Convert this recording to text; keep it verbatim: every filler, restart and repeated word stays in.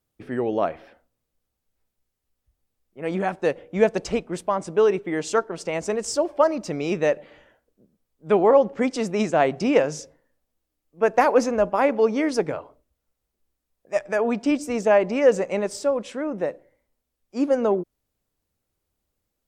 for your life. You know, you have to you have to take responsibility for your circumstance. And it's so funny to me that the world preaches these ideas, but that was in the Bible years ago. That, that we teach these ideas, and it's so true that even the